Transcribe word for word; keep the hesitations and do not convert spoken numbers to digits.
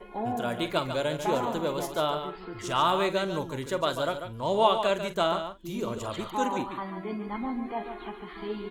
कंत्राटी कामगारांची अर्थवेवस्था ज्या वेगान नोकरेच्या बाजाराक नवो आकार दिता ती अजापीत करपी.